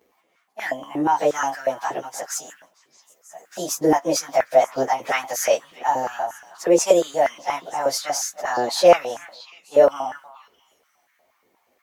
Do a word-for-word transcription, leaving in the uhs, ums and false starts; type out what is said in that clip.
yan, yung mga kailangan gawin para mag-succeed. Please do not misinterpret what I'm trying to say. Uh, so basically, yun, I, I was just uh, sharing yung